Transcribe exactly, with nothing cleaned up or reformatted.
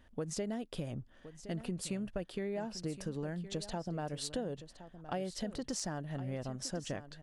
Wednesday night came, Wednesday and night consumed came, by curiosity consumed to learn just how the matter stood, I attempted to sound Henriette on the subject.